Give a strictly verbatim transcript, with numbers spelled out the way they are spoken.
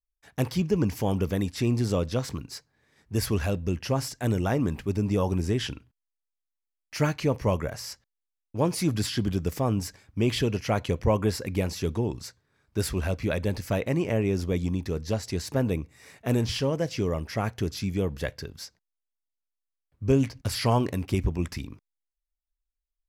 and keep them informed of any changes or adjustments. This will help build trust and alignment within the organization. Track your progress. Once you've distributed the funds, make sure to track your progress against your goals. This will help you identify any areas where you need to adjust your spending and ensure that you're on track to achieve your objectives. Build a strong and capable team.